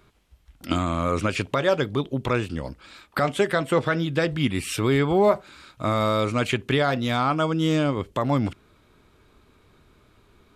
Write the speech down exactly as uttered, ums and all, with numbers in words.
значит, порядок был упразднен. В конце концов, они добились своего, значит, при Анне Иоанновне, по-моему,